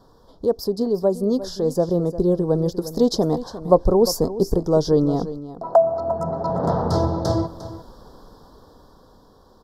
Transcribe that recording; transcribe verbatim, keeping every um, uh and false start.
и обсудили возникшие за время перерыва между встречами вопросы и предложения.